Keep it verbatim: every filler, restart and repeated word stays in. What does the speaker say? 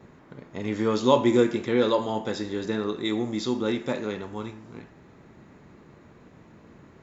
and if it was a lot bigger it can carry a lot more passengers then it won't be so bloody packed right in the morning right